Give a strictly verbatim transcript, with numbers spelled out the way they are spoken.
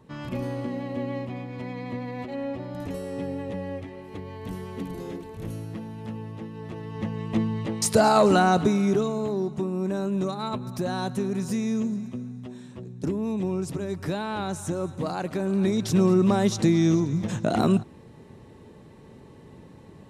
Staulah biru penendap tak târziu, drumul spre casă parcă nici nu-l mai știu. Am